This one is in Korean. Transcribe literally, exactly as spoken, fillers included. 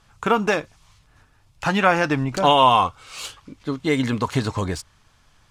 그런데 단일화해야 됩니까? 어, 좀 얘기를 좀 더 계속하겠습니다.